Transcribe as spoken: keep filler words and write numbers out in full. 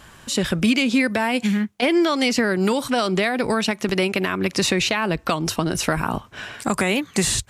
Ze gebieden hierbij. Mm-hmm. En dan is er nog wel een derde oorzaak te bedenken, namelijk de sociale kant van het verhaal. Oké, okay, dus